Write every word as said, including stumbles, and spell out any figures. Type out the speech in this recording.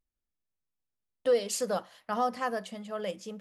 对，是的，然后它的全球累计